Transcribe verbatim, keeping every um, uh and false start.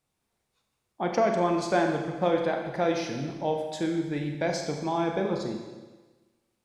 I tried to understand the proposed application of to the best of my ability.